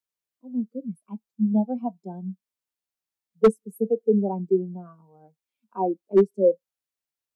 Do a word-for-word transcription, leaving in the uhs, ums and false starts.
oh my goodness, I can never have done this specific thing that I'm doing now. Or I, I used to